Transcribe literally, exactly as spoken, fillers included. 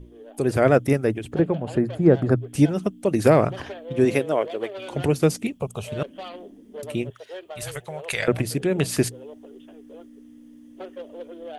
Actualizaba la tienda y yo esperé como seis días y esa tienda no se actualizaba. Y yo dije, no, yo me compro esta skin porque si no, skin. Y eso fue como que al principio me se